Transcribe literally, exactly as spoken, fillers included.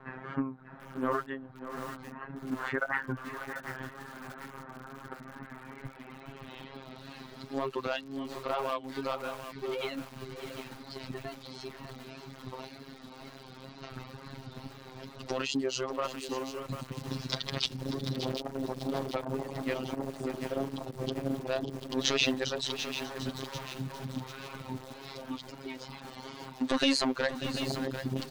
Народження, народження, щастя. Вон туда, не туда, вон туда, да. Поручень держи в обратную сторону. Держи, да. Лучше очень держать, лучше очень держать. Проходи сам край, проходи сам край.